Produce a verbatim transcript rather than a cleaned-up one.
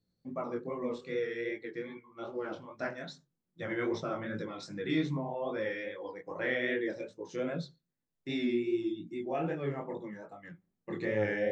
un par de pueblos que, que tienen unas buenas montañas. Y a mí me gusta también el tema del senderismo, de, o de correr y hacer excursiones. Y igual le doy una oportunidad también, porque